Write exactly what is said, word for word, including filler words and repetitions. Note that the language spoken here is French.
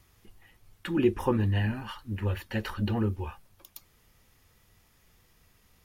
Tous les promeneurs doivent être dans le bois.